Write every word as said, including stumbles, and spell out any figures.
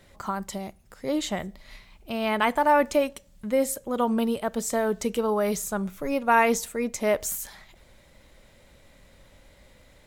content creation. And I thought I would take this little mini episode to give away some free advice, free tips.